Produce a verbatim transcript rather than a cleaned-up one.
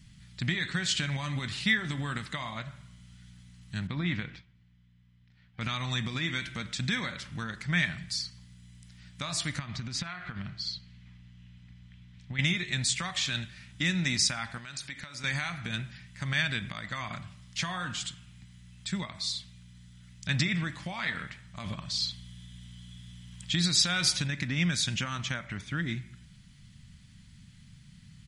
To be a Christian, one would hear the Word of God and believe it. But not only believe it, but to do it where it commands. Thus we come to the sacraments. We need instruction in these sacraments because they have been commanded by God, charged to us, indeed required of us. Jesus says to Nicodemus in John chapter three,